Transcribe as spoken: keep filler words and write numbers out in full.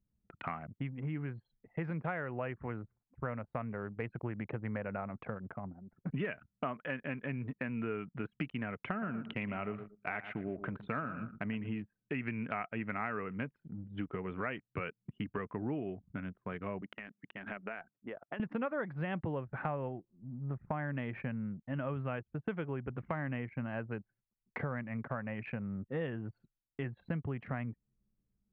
the time. He he was his entire life was thrown asunder basically because he made an out of turn comment. Yeah, um, and and and and the the speaking out of turn came out of actual concern. I mean, he's even uh, even Iroh admits Zuko was right, but he broke a rule, and it's like, oh, we can't we can't have that. Yeah, and it's another example of how the Fire Nation, and Ozai specifically, but the Fire Nation as its current incarnation is is simply trying